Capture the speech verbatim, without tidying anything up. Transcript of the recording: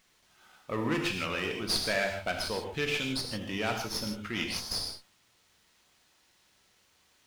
Originally, it was staffed by Sulpicians and diocesan priests.